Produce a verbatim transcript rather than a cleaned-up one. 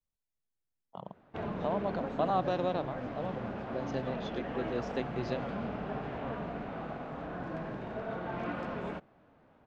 Tamam. Tamam bakalım. Bana haber ver ama. Tamam mı? Ben seni sürekli destekleyeceğim.